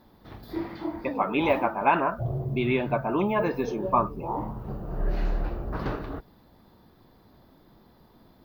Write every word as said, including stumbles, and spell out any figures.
De familia catalana, vivió en Cataluña desde su infancia.